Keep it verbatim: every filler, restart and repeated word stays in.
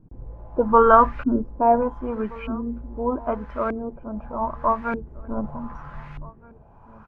The Volokh conspiracy retained full editorial control over its contents.